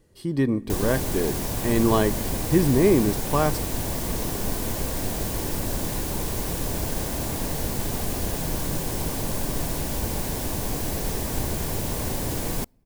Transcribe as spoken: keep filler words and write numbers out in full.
he didn't direct it, and like his name is plastered.